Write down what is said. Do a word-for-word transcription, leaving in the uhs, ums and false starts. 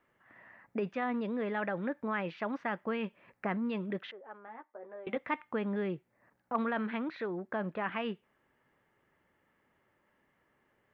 Để cho những người lao động nước ngoài sống xa quê cảm nhận được sự ấm áp ở nơi đất khách quê người, ông Lâm Hán Sửu còn cho hay.